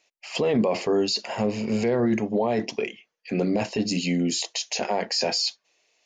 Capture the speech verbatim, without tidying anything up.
Flame buffers have varied widely in the methods used to access.